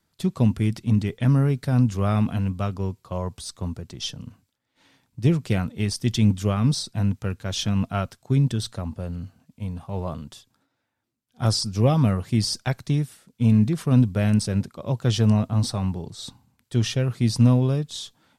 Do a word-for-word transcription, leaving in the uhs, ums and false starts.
to compete in the American Drum and Bugle Corps competition. Dirk-Jan is teaching drums and percussion at Quintus Kampen in Holland. As drummer, he is active in different bands and occasional ensembles. To share his knowledge